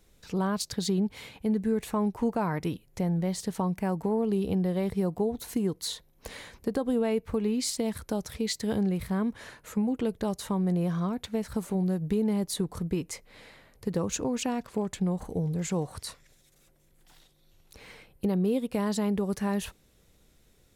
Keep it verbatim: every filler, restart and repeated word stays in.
Laatst gezien in de buurt van Coolgardie, ten westen van Kalgoorlie in de regio Goldfields. De W A Police zegt dat gisteren een lichaam, vermoedelijk dat van meneer Hart, werd gevonden binnen het zoekgebied. De doodsoorzaak wordt nog onderzocht. In Amerika zijn door het huis